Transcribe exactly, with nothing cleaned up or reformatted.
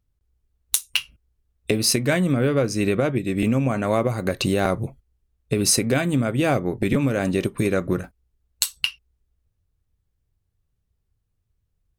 Ebisigaanyima by'abazaire babiri biine omwana waabo ahagati yaabo. Ebisigaanyima byabo biri omu rangi erikwiragura.